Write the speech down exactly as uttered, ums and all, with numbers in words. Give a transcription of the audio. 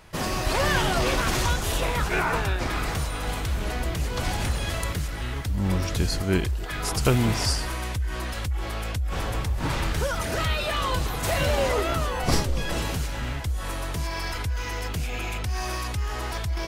Bon, je t'ai sauvé extremis.